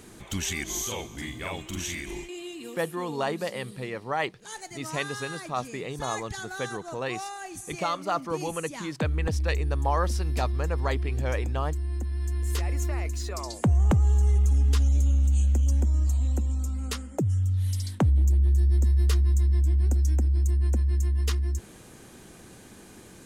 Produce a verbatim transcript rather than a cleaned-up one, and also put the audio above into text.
Do Giro. Sobe Alto Giro. Federal Labor M P of rape. Miz Henderson has passed the email on to the federal police. It comes after a woman accused a minister in the Morrison government of raping her in nine... Satisfaction.